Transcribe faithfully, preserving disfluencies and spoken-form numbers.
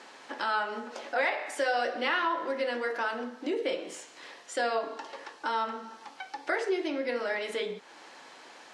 Um, all right, so now we're gonna work on new things. So um, first new thing we're gonna learn is a